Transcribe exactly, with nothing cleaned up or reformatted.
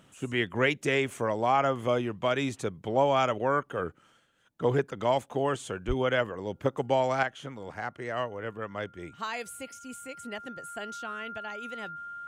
Should be a great day for a lot of uh, your buddies to blow out of work or go hit the golf course or do whatever. A little pickleball action, a little happy hour, whatever it might be. High of sixty-six, nothing but sunshine. But I even have